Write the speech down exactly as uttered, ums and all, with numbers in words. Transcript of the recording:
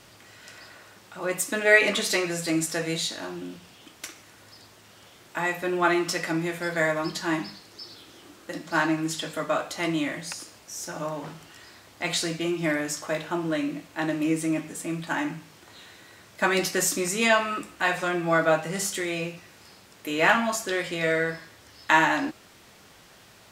Oh, it's been very interesting visiting Stavish. Um, I've been wanting to come here for a very long time. Been planning this trip for about ten years. So actually being here is quite humbling and amazing at the same time. Coming to this museum, I've learned more about the history, the animals that are here, and